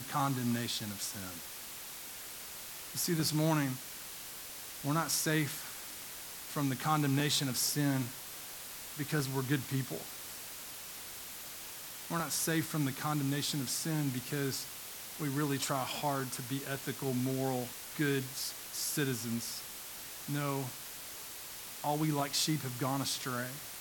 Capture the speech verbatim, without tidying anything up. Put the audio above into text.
condemnation of sin. You see, this morning, we're not safe from the condemnation of sin because we're good people. We're not safe from the condemnation of sin because we really try hard to be ethical, moral, good citizens. No, all we like sheep have gone astray.